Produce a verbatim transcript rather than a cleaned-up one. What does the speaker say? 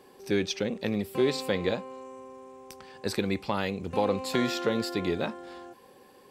third string, and then the first finger is going to be playing the bottom two strings together,